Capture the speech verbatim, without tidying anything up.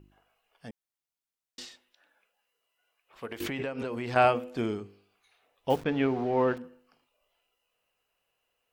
and for the freedom that we have to open your word